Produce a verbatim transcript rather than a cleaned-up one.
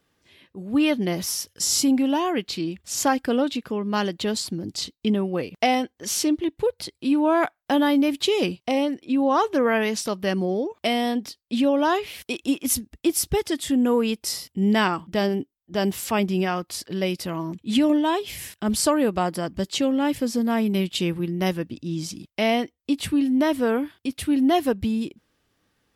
weirdness, singularity, psychological maladjustment in a way. And simply put, you are an I N F J and you are the rarest of them all. And your life, it's it's better to know it now than than finding out later on. Your life, I'm sorry about that, but your life as an I N F J will never be easy. And it will never, it will never be